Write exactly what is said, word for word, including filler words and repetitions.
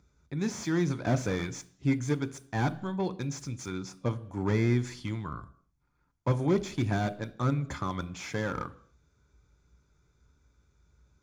In this series of essays, he exhibits admirable instances of grave humor, of which he had an uncommon share.